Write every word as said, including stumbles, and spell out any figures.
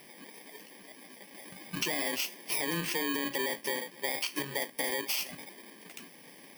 Because having filled out the letter, that's the better.